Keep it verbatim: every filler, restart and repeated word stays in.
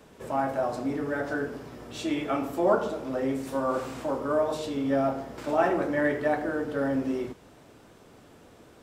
five thousand meter record. She, unfortunately for, for girls, she uh, collided with Mary Decker during the